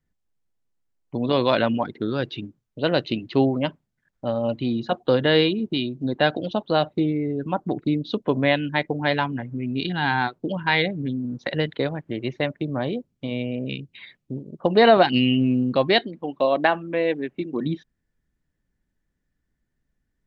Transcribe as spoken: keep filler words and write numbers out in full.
Đúng rồi, gọi là mọi thứ là chỉnh rất là chỉnh chu nhá. Ờ, thì sắp tới đây thì người ta cũng sắp ra phim mắt bộ phim Superman hai không hai lăm này, mình nghĩ là cũng hay đấy, mình sẽ lên kế hoạch để đi xem phim ấy. Thì không biết là bạn có biết, không có đam mê về phim của đi xi